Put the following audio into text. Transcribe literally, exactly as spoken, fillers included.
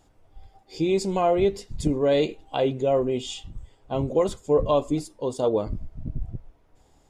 He is married to Ray Igarich and works for Office Osawa.